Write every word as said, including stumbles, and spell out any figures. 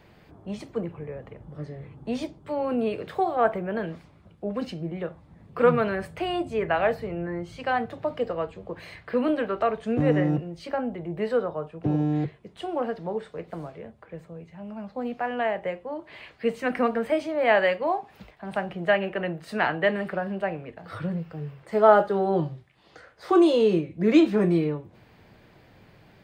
이십 분이 걸려야 돼요. 맞아요. 이십 분이 초과가 되면은 오 분씩 밀려. 그러면은 음. 스테이지에 나갈 수 있는 시간이 촉박해져가지고 그분들도 따로 준비해야 되는 음. 시간들이 늦어져가지고 음. 충고를 사실 먹을 수가 있단 말이에요. 그래서 이제 항상 손이 빨라야 되고 그렇지만 그만큼 세심해야 되고 항상 긴장의 끈을 늦추면 안 되는 그런 현장입니다. 그러니까요. 제가 좀 손이 느린 편이에요.